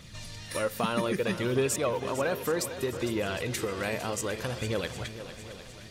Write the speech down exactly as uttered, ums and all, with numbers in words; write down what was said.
We're finally gonna do this. Yo, when I first did the uh, intro, right, I was like kind of thinking like, what,